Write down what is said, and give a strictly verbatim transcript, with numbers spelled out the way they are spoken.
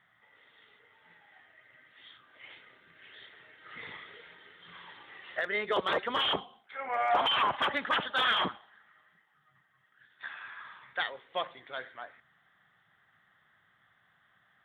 Everything you got, mate. Come on. Come on. Come on. Fucking crush it down. That was fucking close, mate.